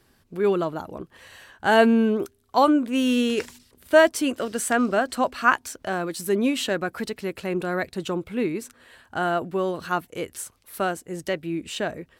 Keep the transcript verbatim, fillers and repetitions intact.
We all love that one. Um, on the thirteenth of December, Top Hat, uh, which is a new show by critically acclaimed director John Plews, uh, will have its first his debut show.